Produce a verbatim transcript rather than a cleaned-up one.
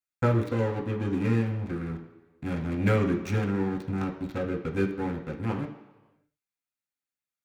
Counterspell will give you the end, or, you know, I know the general's not inside it, but this one is like, no.